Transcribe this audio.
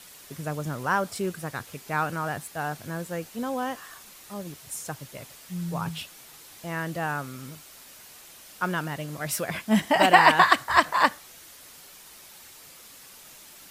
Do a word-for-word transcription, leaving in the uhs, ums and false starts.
because I wasn't allowed to because I got kicked out and all that stuff. And I was like, you know what? All of you can suck a dick. Mm. Watch. And um, I'm not mad anymore, I swear. But uh,